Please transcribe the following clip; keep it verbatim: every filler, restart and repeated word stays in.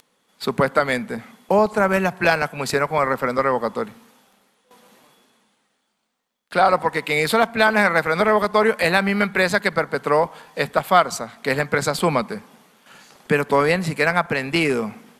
Supuestamente. Otra vez las planas, como hicieron con el referendo revocatorio. Claro, porque quien hizo las planas del referendo revocatorio es la misma empresa que perpetró esta farsa, que es la empresa Súmate. Pero todavía ni siquiera han aprendido